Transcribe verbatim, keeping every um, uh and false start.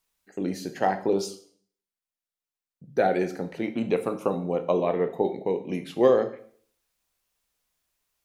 released a track list that is completely different from what a lot of the quote unquote leaks were.